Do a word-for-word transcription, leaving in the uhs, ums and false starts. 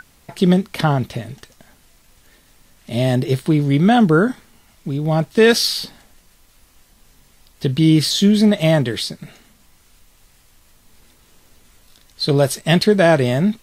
document content. And if we remember, we want this to be Susan Anderson. So let's enter that in